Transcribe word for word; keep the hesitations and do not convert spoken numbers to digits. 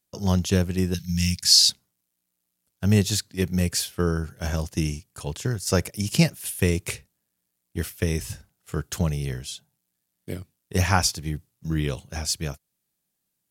longevity that makes, I mean, it just, it makes for a healthy culture. It's like, you can't fake your faith for twenty years. Yeah. It has to be real. It has to be authentic.